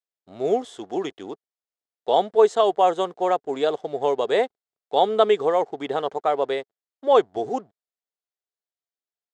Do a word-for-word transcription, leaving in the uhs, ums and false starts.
মোৰ চুবুৰীটোত কম পইচা উপাৰ্জন কৰা পৰিয়ালসমূহৰ বাবে কম দামী ঘৰৰ সুবিধা নথকাৰ বাবে মই বহুত